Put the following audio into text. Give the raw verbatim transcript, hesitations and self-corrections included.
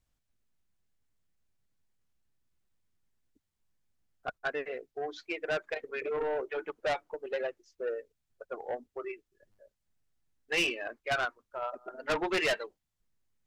अरे वो उसकी एक रात का एक वीडियो यूट्यूब पे आपको मिलेगा जिसपे मतलब ओमपुरी नहीं है, क्या नाम उसका, रघुवीर यादव।